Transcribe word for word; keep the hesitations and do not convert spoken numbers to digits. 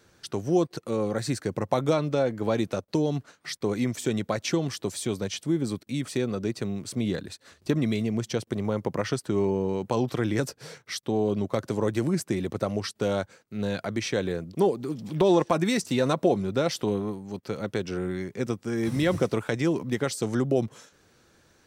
что вот э, российская пропаганда говорит о том, что им все нипочем, что все, значит, вывезут, и все над этим смеялись. Тем не менее, мы сейчас понимаем по прошествию полутора лет, что, ну, как-то вроде выстояли, потому что э, обещали, ну, доллар по двести, я напомню, да, что вот, опять же, этот э, мем, который ходил, мне кажется, в любом